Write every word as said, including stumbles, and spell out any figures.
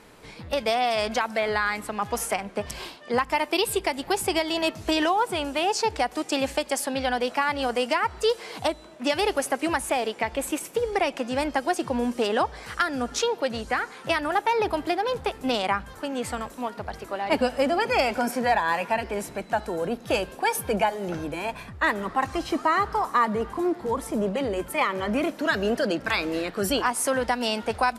ed è già bella, insomma, possente. La caratteristica di queste galline pelose invece, che a tutti gli effetti assomigliano dei cani o dei gatti, è di avere questa piuma serica che si sfibra e che diventa quasi come un pelo. Hanno cinque dita e hanno la pelle completamente nera, quindi sono molto particolari. Ecco, e dovete considerare, cari telespettatori, che queste galline hanno partecipato a dei concorsi di bellezza e hanno addirittura vinto dei premi, è così? Assolutamente, qua